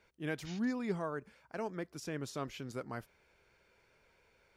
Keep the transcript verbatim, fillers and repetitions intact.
You know, it's really hard. I don't make the same assumptions that my